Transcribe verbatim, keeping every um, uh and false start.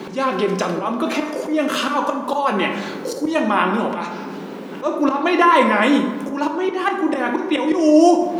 ยากเย็นจังวะมันก็แค่เคลี้ยงข้าวก้อนๆเนี่ยเคลี้ยงมาเนอะปะแล้วกูรับไม่ได้ไงกูรับไม่ได้กูแดกก๋วยเตี๋ยวอยู่